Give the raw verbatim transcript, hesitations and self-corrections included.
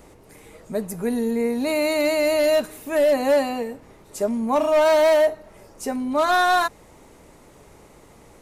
ما تقول لي خفيت كم مرة كم مرة